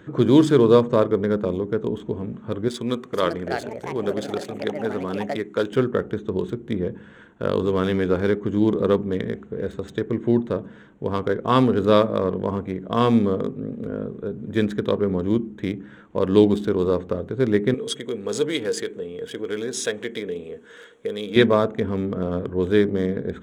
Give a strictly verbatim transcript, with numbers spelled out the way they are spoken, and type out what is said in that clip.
खजूर से रोज़ा इफ्तार करने का ताल्लुक है तो उसको हम हरगिज़ सुन्नत करार नहीं दे सकते। वो नबी सल्लल्लाहु अलैहि वसल्लम के अपने ज़माने की एक कल्चरल प्रैक्टिस तो हो सकती है। उस ज़माने में ज़ाहिर है खजूर अरब में एक ऐसा स्टेपल फूड था, वहाँ का एक आम ग़िज़ा और वहाँ की आम जिन्स के तौर पे मौजूद थी और लोग उससे रोज़ा इफ्तारते थे, लेकिन उसकी कोई मज़हबी हैसियत नहीं है, उसकी कोई रिलीजियस सैंक्टिटी नहीं है। यानी ये बात कि हम रोज़े में